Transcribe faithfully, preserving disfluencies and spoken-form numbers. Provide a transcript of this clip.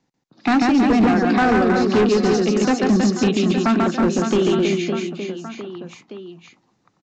As a winner, Carlos gives his acceptance speech in front of the stage.